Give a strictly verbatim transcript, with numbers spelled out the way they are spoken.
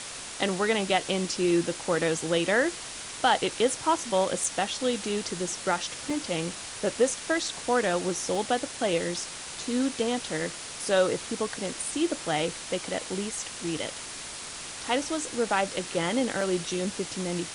and we're going to get into the quartos later, but it is possible, especially due to this brushed printing, that this first quarto was sold by the players to Danter, so if people couldn't see the play, they could at least read it. Titus was revived again in early June fifteen ninety-four.